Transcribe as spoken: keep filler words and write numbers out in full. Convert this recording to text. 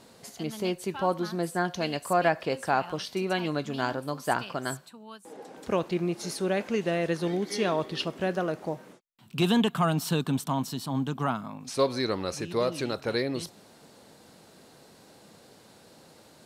mjeseci poduzme značajne korake ka poštivanju međunarodnog zakona. Protivnici su rekli da je rezolucija otišla predaleko. S obzirom na situaciju na terenu,